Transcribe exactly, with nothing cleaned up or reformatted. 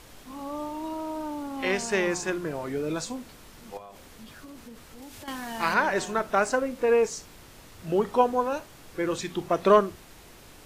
Oh. Ese es el meollo del asunto. Wow. Hijo de puta. Ajá, es una tasa de interés muy cómoda, pero si tu patrón